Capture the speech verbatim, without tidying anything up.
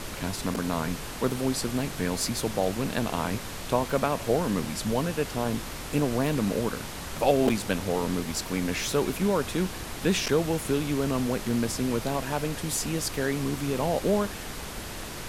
Cast number nine, where the voice of Night Vale, Cecil Baldwin, and I talk about horror movies one at a time in a random order. I've always been horror movie squeamish, so if you are too, this show will fill you in on what you're missing without having to see a scary movie at all, or